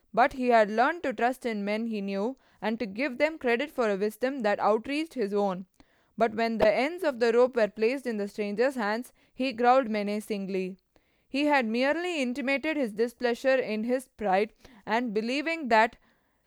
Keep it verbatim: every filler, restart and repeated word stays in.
But he had learned to trust in men he knew, and to give them credit for a wisdom that outreached his own. But when the ends of the rope were placed in the stranger's hands, he growled menacingly. He had merely intimated his displeasure in his pride, and believing that